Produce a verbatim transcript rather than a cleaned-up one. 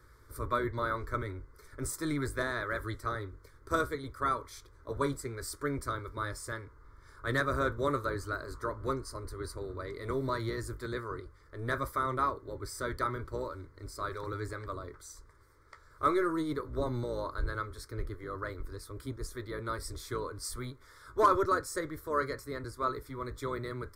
forebode my oncoming, and still he was there every time, perfectly crouched, awaiting the springtime of my ascent. I never heard one of those letters drop once onto his hallway in all my years of delivery, and never found out what was so damn important inside all of his envelopes. I'm going to read one more, and then I'm just going to give you a rating for this one. Keep this video nice and short and sweet. What I would like to say before I get to the end as well, if you want to join in with